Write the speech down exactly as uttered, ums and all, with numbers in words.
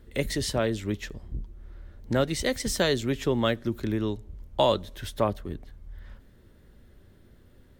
exercise ritual. Now, this exercise ritual might look a little odd to start with.